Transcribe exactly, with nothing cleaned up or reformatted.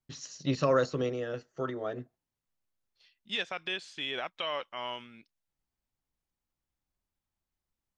You saw WrestleMania forty-one? Yes, I did see it. I thought um